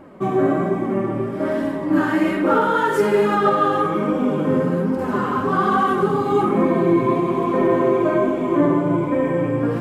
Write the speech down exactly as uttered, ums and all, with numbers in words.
나의 마지막